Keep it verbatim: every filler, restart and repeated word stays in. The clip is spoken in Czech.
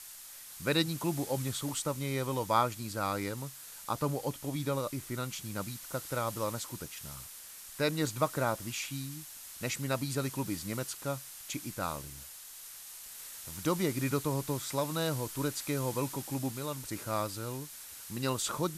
Vedení klubu o mě soustavně jevilo vážný zájem a tomu odpovídala i finanční nabídka, která byla neskutečná. Téměř dvakrát vyšší, než mi nabízely kluby z Německa či Itálie. V době, kdy do tohoto slavného tureckého velkoklubu Milan přicházel, měl schodně